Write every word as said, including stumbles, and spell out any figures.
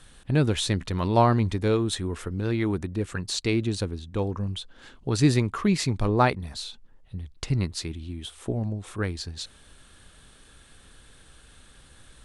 Another symptom alarming to those who were familiar with the different stages of his doldrums was his increasing politeness and a tendency to use formal phrases.